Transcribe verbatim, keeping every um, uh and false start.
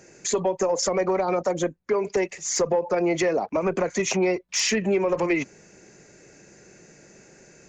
sobotę od samego rana, także piątek, sobota, niedziela. Mamy praktycznie trzy dni, można powiedzieć,